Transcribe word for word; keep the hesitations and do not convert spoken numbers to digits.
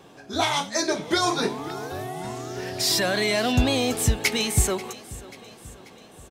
Live in the building. Shorty, I don't mean to be so